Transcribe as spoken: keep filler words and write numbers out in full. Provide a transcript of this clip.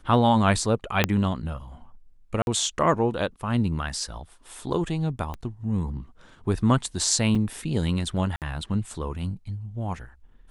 How long I slept I do not know, but I was startled at finding myself floating about the room with much the same feeling as one has when floating in water.